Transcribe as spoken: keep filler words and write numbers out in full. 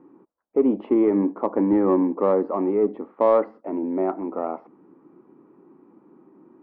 Hedychium coccineum grows on the edge of forests and in mountain grass.